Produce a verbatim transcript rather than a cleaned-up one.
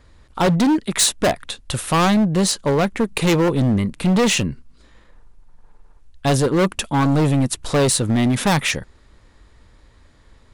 I didn't expect to find this electric cable in mint condition, as it looked on leaving its place of manufacture.